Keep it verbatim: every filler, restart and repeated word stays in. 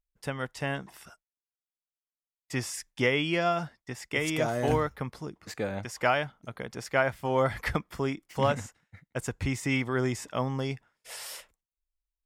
September tenth. Disgaea, Disgaea, Disgaea four complete. Disgaea. Disgaea. Okay, Disgaea four complete plus. That's a P C release only.